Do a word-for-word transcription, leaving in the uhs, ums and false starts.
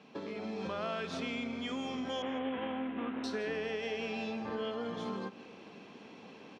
Imagine um mundo sem anjo.